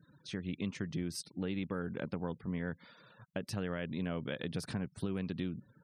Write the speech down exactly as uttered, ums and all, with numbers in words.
This year he introduced Lady Bird at the world premiere at Telluride. You know, it just kind of flew in to do